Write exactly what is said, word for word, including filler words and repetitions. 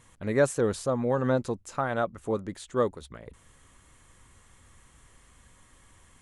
and I guess there was some ornamental tying up before the big stroke was made.